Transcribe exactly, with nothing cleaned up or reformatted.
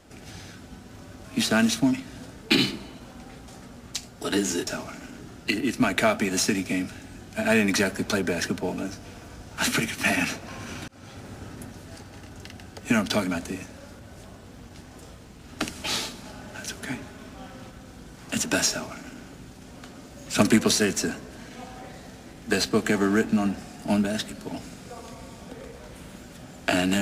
You sign this for me? What is it? Tower. It's my copy of the City game. I didn't exactly play basketball, but I was a pretty good fan. You know what I'm talking about, do you? That's okay. It's a bestseller. Some people say it's the best book ever written on, on basketball. And